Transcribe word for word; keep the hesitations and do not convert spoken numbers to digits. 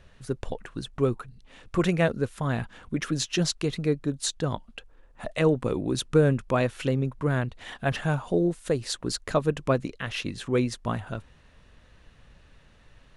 The pot was broken, putting out the fire, which was just getting a good start. Her elbow was burned by a flaming brand, and her whole face was covered by the ashes raised by her